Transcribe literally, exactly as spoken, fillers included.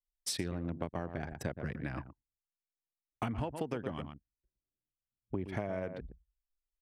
ceiling above our bathtub right now. I'm hopeful they're gone. We've had